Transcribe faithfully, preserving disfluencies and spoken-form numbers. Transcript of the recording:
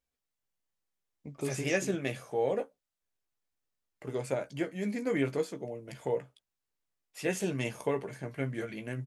Entonces, o sea, si eres el mejor, porque, o sea, yo, yo entiendo virtuoso como el mejor. Si eres el mejor, por ejemplo, en violín, en